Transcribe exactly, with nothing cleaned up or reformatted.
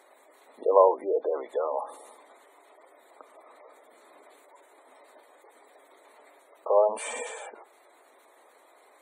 Yellow, yeah, there we go. Orange.